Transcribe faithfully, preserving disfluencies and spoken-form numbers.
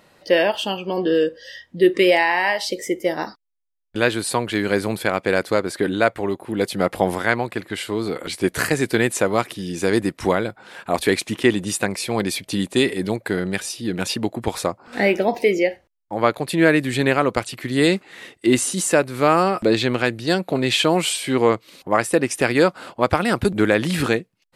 changement de, de pH, et cetera. Là, je sens que j'ai eu raison de faire appel à toi parce que là, pour le coup, là, tu m'apprends vraiment quelque chose. J'étais très étonné de savoir qu'ils avaient des poils. Alors, tu as expliqué les distinctions et les subtilités et donc, euh, merci, merci beaucoup pour ça. Avec grand plaisir. On va continuer à aller du général au particulier. Et si ça te va, bah, j'aimerais bien qu'on échange sur... On va rester à l'extérieur. On va parler un peu de la livrée.